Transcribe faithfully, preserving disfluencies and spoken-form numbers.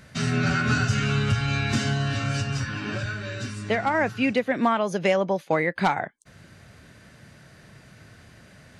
There are a few different models available for your car.